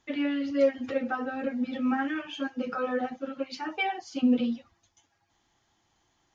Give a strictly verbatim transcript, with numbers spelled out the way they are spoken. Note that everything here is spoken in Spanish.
superiores del trepador birmano son de color azul grisáceo sin brillo.